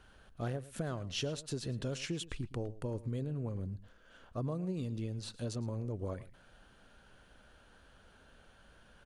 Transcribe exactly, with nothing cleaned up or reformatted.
I have found just as industrious people, both men and women, among the Indians as among the white.